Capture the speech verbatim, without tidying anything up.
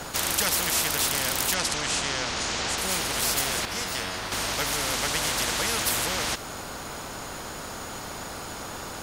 участвующие, точнее, участвующие в конкурсе дети, победители, поедут в